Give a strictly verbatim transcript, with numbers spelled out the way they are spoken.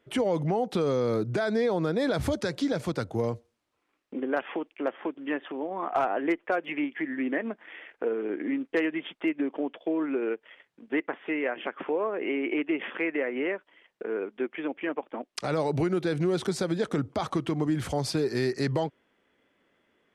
augmente euh, d'année en année. La faute à qui? La faute à quoi? La faute, la faute bien souvent à l'état du véhicule lui-même, euh, une périodicité de contrôle euh, dépassée à chaque fois et, et des frais derrière euh, de plus en plus importants. Alors Bruno Thévenoud, est-ce que ça veut dire que le parc automobile français est, est bancal?